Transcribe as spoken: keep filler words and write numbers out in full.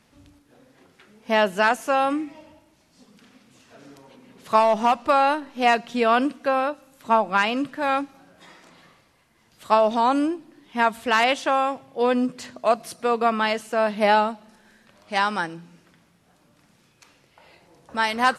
Herr Sasse, Frau Hoppe, Herr Kionke, Frau Reinke, Frau Horn, Herr Fleischer und Ortsbürgermeister Herr Herrmann. Mein Herz